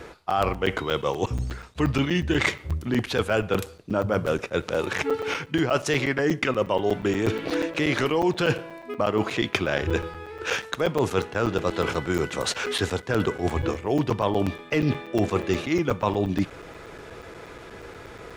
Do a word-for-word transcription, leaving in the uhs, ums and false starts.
Arme kwebbel. Verdrietig liep ze verder naar mijn melkherberg. Nu had ze geen enkele ballon meer. Geen grote, maar ook geen kleine. Kwebbel vertelde wat er gebeurd was. Ze vertelde over de rode ballon en over de gele ballon die